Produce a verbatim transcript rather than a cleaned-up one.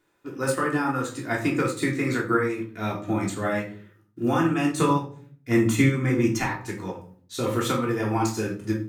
Let's write down those two. I think those two things are great uh, points, right? One, mental, and two, maybe tactical. So for somebody that wants to